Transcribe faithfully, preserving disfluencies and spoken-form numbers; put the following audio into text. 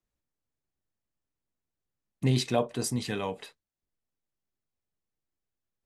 Nee, ich glaube, das ist nicht erlaubt.